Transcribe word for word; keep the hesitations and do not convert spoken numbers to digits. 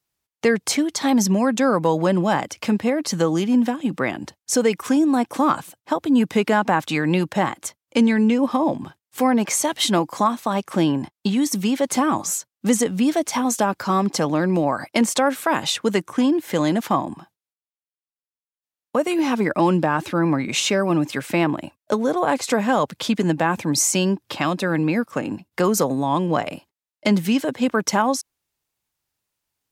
They're two times more durable when wet compared to the leading value brand, so they clean like cloth, helping you pick up after your new pet in your new home. For an exceptional cloth-like clean, use Viva Towels. Visit viva towels dot com to learn more and start fresh with a clean feeling of home. Whether you have your own bathroom or you share one with your family, a little extra help keeping the bathroom sink, counter, and mirror clean goes a long way. And Viva Paper Towels